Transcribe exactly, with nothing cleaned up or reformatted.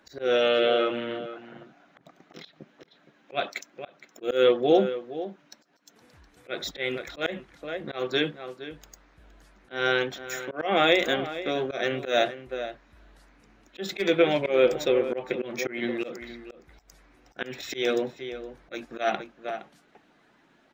um, black black uh, wool, uh, wool, black stained clay, clay. That'll do. That'll do. And try, try and fill that in there, in there, just to give it a bit more of a sort of rocket launcher look, look and feel, feel like that, like that.